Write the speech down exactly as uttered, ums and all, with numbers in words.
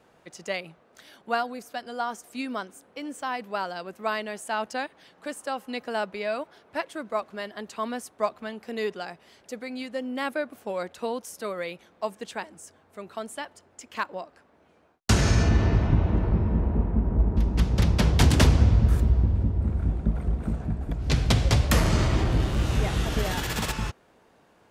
Today. Well, we've spent the last few months inside Wella with Rainer Sauter, Christoph Nicola Bio, Petra Brockman and Thomas Brockman-Knudler to bring you the never-before-told story of the trends, from concept to catwalk.